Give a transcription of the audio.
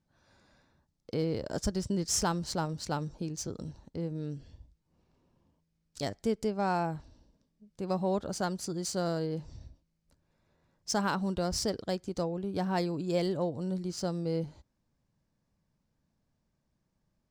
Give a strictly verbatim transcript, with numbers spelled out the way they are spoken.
Øh, og så er det sådan lidt slam, slam, slam hele tiden. Øh, ja, det, det, var, det var hårdt, og samtidig så, øh, så har hun det også selv rigtig dårligt. Jeg har jo i alle årene ligesom... Øh,